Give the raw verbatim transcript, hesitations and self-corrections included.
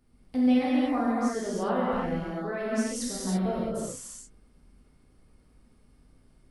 And there in the corner stood a water pail where I used to swim my boats.